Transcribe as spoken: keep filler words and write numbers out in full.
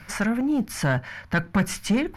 сравниться. Так под стельку